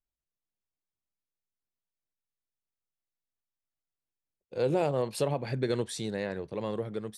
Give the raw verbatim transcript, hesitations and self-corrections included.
لا انا بصراحه بحب جنوب سيناء يعني، وطالما هنروح جنوب